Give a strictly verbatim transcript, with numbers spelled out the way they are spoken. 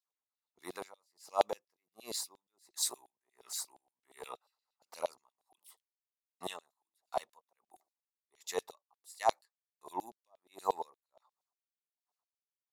Vydržal si slabé tri dní, slúbil si, slúbil, slúbil a teraz mám chuť. Nielen chuť, aj potrebu. Ešte je to absťak, hlúpa výhovorka.